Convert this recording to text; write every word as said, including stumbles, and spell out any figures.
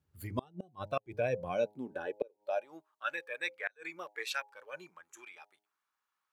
વિમાનના માતાપિતાએ બાળકનું ડાયપર ઉતાર્યું અને તેને ગેલેરીમાં પેશાબ કરવાની મંજૂરી આપી.